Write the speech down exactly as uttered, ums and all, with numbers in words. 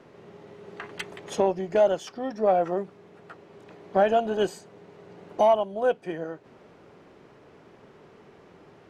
So if you got a screwdriver right under this bottom lip here,